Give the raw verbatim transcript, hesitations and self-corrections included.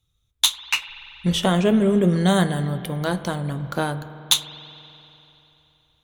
Nshanju emirundi munaana notunga ataano na mukaaga.